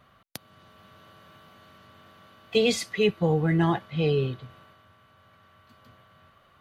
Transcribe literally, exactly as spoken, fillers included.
These people were not paid.